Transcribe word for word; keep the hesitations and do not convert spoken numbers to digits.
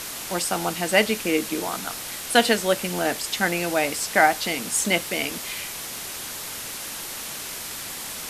or someone has educated you on them, such as licking lips, turning away, scratching, sniffing,